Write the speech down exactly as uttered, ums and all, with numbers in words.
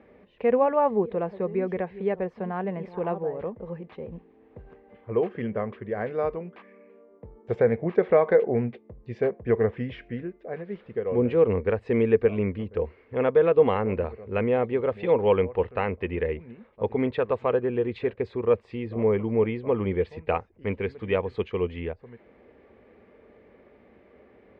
Che ruolo ha avuto la sua biografia personale nel suo lavoro? Hallo, vielen Dank für die Einladung. Das ist eine gute Frage und diese Biografie spielt eine wichtige Rolle. Buongiorno, grazie mille per l'invito. È una bella domanda. La mia biografia ha un ruolo importante, direi. Ho cominciato a fare delle ricerche sul razzismo e l'umorismo all'università, mentre studiavo sociologia.